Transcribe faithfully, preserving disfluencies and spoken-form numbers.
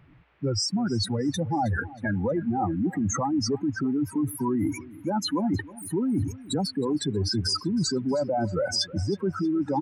The smartest way to hire. And right now, you can try ZipRecruiter for free. That's right, free. Just go to this exclusive web address, zip recruiter dot